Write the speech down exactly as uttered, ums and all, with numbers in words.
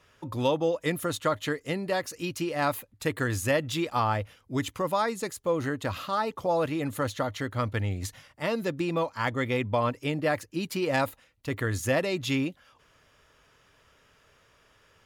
Global Infrastructure Index E T F, ticker Z G I, which provides exposure to high-quality infrastructure companies, and the B M O Aggregate Bond Index E T F, ticker Z A G,